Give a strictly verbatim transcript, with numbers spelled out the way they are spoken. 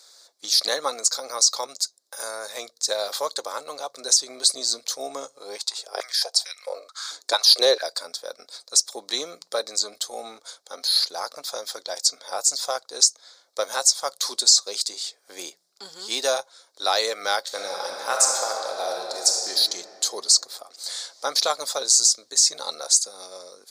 Wie schnell man ins Krankenhaus kommt, äh, hängt der Erfolg der Behandlung ab und deswegen müssen die Symptome richtig eingeschätzt werden und ganz schnell erkannt werden. Das Problem bei den Symptomen beim Schlaganfall im Vergleich zum Herzinfarkt ist, beim Herzinfarkt tut es richtig weh. Mhm. Jeder Laie merkt, wenn er einen Herzinfarkt erleidet, jetzt besteht Todesgefahr. Beim Schlaganfall ist es ein bisschen anders. Da